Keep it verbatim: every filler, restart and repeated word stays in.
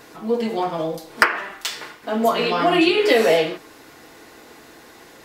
We'll do one haul. And what are you, what are you doing?